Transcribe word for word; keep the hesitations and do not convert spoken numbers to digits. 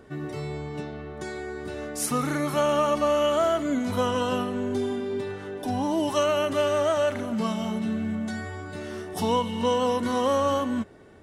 Сырғаланған қуған арман қолынан